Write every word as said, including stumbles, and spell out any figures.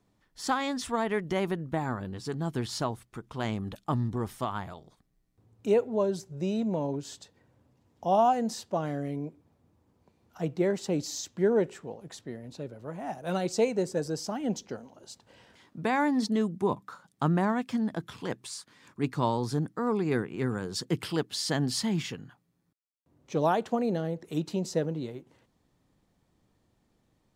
Science writer David Barron is another self-proclaimed Umbraphile. It was the most awe-inspiring, I dare say spiritual experience I've ever had. And I say this as a science journalist. Barron's new book, American Eclipse, recalls an earlier era's eclipse sensation. July twenty-ninth, eighteen seventy-eight,